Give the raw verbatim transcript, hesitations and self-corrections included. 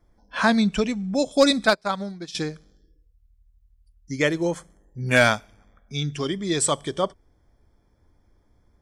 همینطوری بخوریم تا تموم بشه. دیگری گفت نه، اینطوری بی حساب کتاب